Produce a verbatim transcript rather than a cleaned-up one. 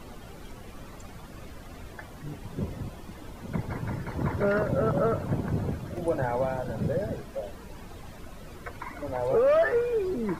เออเออเออกูบ่น่าว่านั่นเลยบ่น่าว่าเฮ้ย